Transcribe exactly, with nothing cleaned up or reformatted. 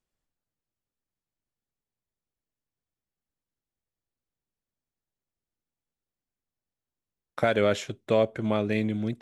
Cara, eu acho top uma lane muito